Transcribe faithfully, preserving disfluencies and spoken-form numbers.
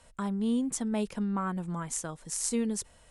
I mean to make a man of myself as soon as